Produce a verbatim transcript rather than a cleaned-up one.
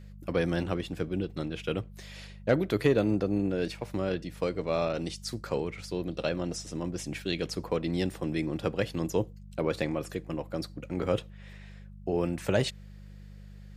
Aber immerhin habe ich einen Verbündeten an der Stelle. Ja gut, okay, dann, dann ich hoffe mal, die Folge war nicht zu chaotisch. So mit drei Mann ist es immer ein bisschen schwieriger zu koordinieren, von wegen Unterbrechen und so. Aber ich denke mal, das kriegt man auch ganz gut angehört. Und vielleicht